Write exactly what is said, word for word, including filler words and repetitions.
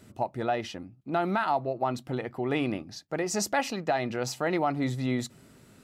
population, no matter what one's political leanings. But it's especially dangerous for anyone whose views